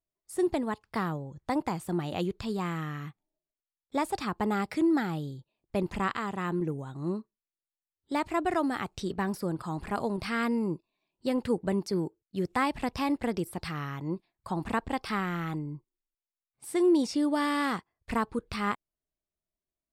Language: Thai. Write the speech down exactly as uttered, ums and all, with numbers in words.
ซึ่งเป็นวัดเก่าตั้งแต่สมัยอยุธยาและสถาปนาขึ้นใหม่เป็นพระอารามหลวงและพระบรมอัฐิบางส่วนของพระองค์ท่านยังถูกบรรจุอยู่ใต้พระแท่นประดิษฐานของพระประธานซึ่งมีชื่อว่าพระพุทธ